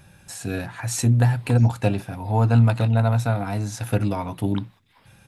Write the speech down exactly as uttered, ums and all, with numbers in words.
بس حسيت دهب كده مختلفة، وهو ده المكان اللي أنا مثلا عايز أسافر له على طول.